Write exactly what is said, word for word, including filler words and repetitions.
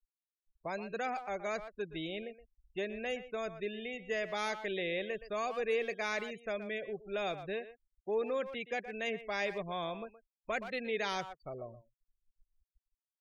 पंद्रह अगस्त दिन चेन्नई सँ दिल्ली जयबाक लेल सब रेलगाड़ी सबमे उपलब्ध कोनो टिकट नहि पाबि हम बड्ड निराश छलहुँ।